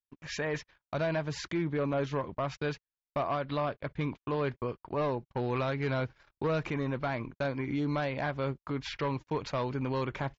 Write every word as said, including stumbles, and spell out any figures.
says, I don't have a Scooby on those Rockbusters, but I'd like a Pink Floyd book. Well, Paula, you know, working in a bank, don't you, you may have a good strong foothold in the world of capitalism.